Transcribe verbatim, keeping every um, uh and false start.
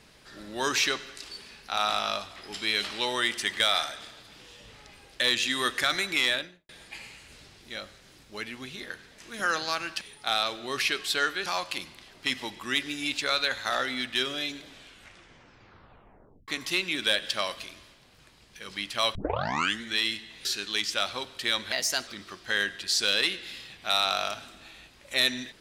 worship uh, will be a glory to God. As you were coming in, you know, what did we hear? We heard a lot of uh, worship service, talking, people greeting each other. How are you doing? Continue that talking. They'll be talking. The, at least I hope Tim has something prepared to say. Uh, and